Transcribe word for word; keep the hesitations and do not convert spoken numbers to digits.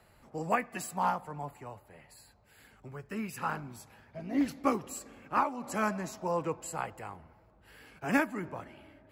will wipe the smile from off your face. And with these hands and these boots, I will turn this world upside down. And everybody